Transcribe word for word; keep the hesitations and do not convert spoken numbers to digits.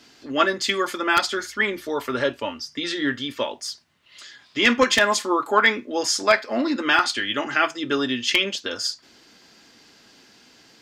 One and two are for the master, three and four for the headphones. These are your defaults. The input channels for recording will select only the master. You don't have the ability to change this.